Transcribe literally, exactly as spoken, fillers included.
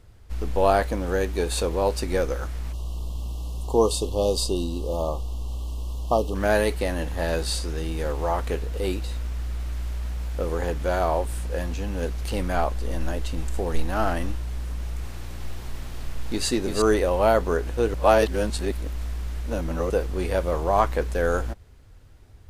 the black and the red go so well together. Of course, it has the uh, Hydra-Matic, and it has the uh, Rocket eight overhead valve engine that came out in nineteen forty-nine. You see the very elaborate hood of that we have a rocket there.